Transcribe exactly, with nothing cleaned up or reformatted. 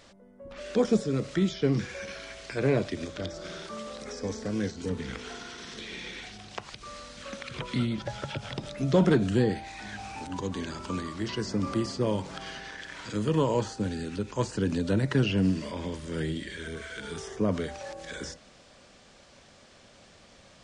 Počeo se da pišem relativno kasno, sa osamnaest godina. I dobre dve godine, ako ne više, sam pisao vrlo osrednje, osrednje da ne kažem ovaj, slabe